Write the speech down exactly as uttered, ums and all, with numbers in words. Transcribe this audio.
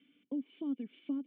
Oh, Father, Father.